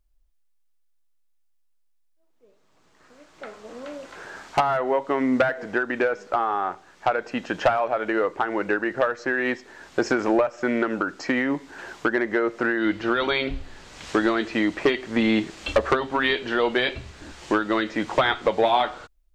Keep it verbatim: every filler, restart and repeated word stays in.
Hi, welcome back to Derby Desk, uh, how to teach a child how to do a Pinewood Derby car series. This is lesson number two. We're going to go through drilling. We're going to pick the appropriate drill bit. We're going to clamp the block